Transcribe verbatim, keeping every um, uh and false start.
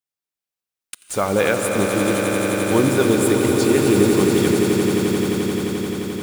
Zuallererst natürlich unsere Sekretärinnen und